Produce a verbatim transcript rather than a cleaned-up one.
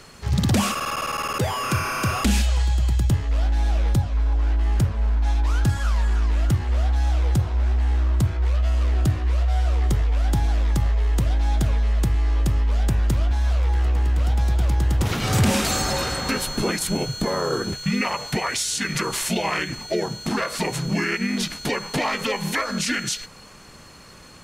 Will burn, not by cinder flying or breath of wind, but by the vengeance